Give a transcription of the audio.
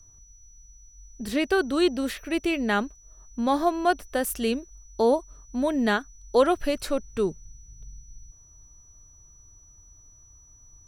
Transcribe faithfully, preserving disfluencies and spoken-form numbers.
ধৃত দুই দুষ্কৃতীর নাম মহম্মদ তসলিম ও মুন্না ওরফে ছোট্টু